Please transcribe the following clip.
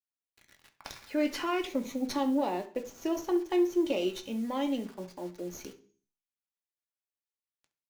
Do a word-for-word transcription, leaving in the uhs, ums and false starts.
He retired from full-time work but still sometimes engaged in mining consultancy.